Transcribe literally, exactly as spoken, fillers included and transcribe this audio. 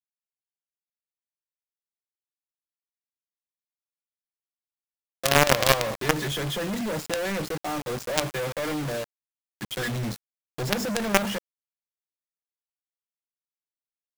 اه اه تشاينيز واسيويه بصفه عامه، بس اه هي فعلا تشاينيز. بس انا صدقني ما اعرفش